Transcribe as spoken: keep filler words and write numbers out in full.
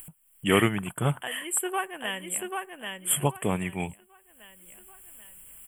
여름이니까? 아니 수박은 아니야. 수박은 아니야. 수박도 아니고.